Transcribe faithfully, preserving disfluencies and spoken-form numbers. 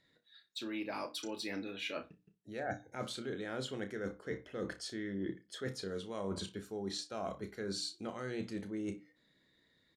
to read out towards the end of the show. Yeah, absolutely. I just want to give a quick plug to Twitter as well, just before we start, because not only did we